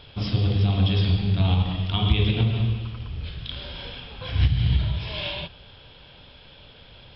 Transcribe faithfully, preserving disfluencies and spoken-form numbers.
Să vă dezamăgesc acum, dar am prietenă.